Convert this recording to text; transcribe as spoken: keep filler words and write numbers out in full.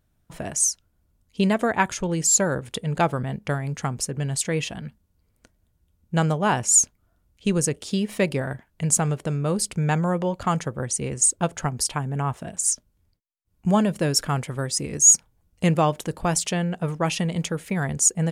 office. He never actually served in government during Trump's administration. Nonetheless, he was a key figure in some of the most memorable controversies of Trump's time in office. One of those controversies involved the question of Russian interference in the